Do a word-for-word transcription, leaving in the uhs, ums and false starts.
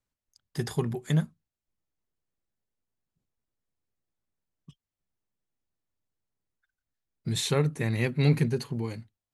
تدخل بقنا. مش شرط يعني، هي ممكن تدخل بقنا.